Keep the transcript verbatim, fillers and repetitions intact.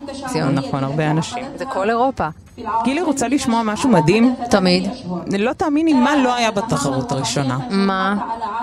ציון, נכון, הרבה אנשים. זה כל אירופה. גילי רוצה לשמוע משהו מדהים. תמיד. לא תאמיני מה לא היה בתחרות הראשונה. מה?